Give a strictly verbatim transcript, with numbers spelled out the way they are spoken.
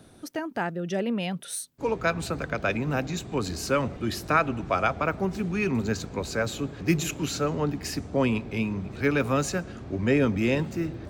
sustentável de alimentos. Colocarmos Santa Catarina à disposição do Estado do Pará para contribuirmos nesse processo de discussão onde que se põe em relevância o meio ambiente,